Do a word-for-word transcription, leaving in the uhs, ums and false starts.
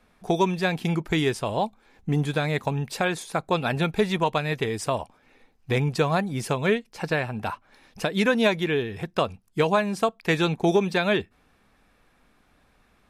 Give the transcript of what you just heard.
고검장 긴급회의에서 민주당의 검찰 수사권 완전 폐지 법안에 대해서 냉정한 이성을 찾아야 한다. 자, 이런 이야기를 했던 여환섭 대전 고검장을